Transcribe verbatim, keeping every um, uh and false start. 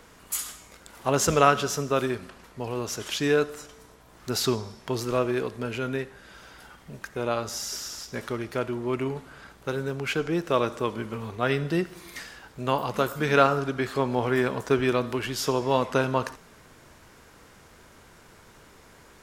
Ale jsem rád, že jsem tady mohl zase přijet. Zde jsou pozdravy od mé ženy, která z několika důvodů tady nemůže být, ale to by bylo na jindy. No a tak bych rád, kdybychom mohli otevírat Boží slovo a téma,